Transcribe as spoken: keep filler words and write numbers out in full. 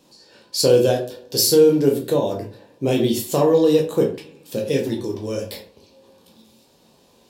so that the servant of God may be thoroughly equipped for every good work.